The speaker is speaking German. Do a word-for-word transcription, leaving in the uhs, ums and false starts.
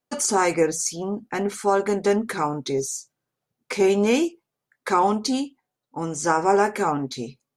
Uhrzeigersinn an folgenden Countys: Kane County und Zavala County.